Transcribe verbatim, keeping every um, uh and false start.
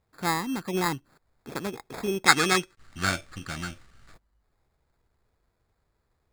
khó mà không làm. Dạ vâng, xin cảm ơn ông. Vâng, không cảm ơn.